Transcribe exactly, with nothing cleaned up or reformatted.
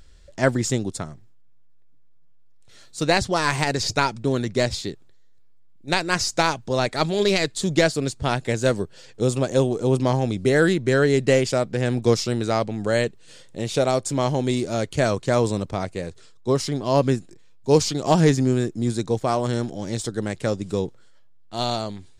every single time. So that's why I had to stop doing the guest shit. Not not stop, but like I've only had two guests on this podcast ever. It was my it, it was my homie Barry, Barry a day. Shout out to him. Go stream his album Red, and shout out to my homie uh, Kel. Kel was on the podcast. Go stream all his go stream all his music. Go follow him on Instagram at Kel the Goat. Um,